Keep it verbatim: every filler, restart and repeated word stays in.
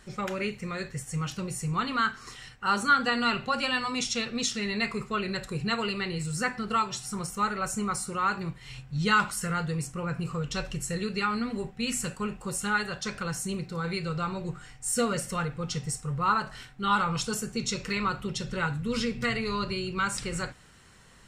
u favoritima i utiscima, što mislim o njima. Znam da je Noel podijeljeno mišljenje, neko ih voli, netko ih ne voli, meni je izuzetno drago što sam ostvarila s njima suradnju, jako se radujem isprobati njihove četkice. Ljudi, ja vam ne mogu pisati koliko sam ja čekala snimiti ovaj video da mogu sve ove stvari početi isprobavati. Naravno, što se tiče krema, tu će trebati duži period i maske za...